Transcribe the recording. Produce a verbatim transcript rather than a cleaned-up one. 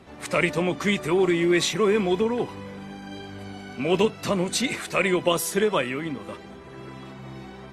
二人とも悔いておるゆえ城へ戻ろう。戻った後二人を罰すればよいのだ。